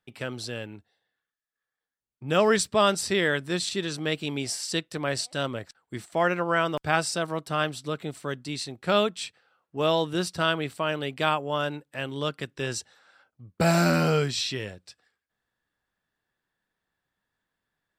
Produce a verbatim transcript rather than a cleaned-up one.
He comes in. No response here. This shit is making me sick to my stomach. We farted around the past several times looking for a decent coach. Well, this time we finally got one, and look at this bullshit.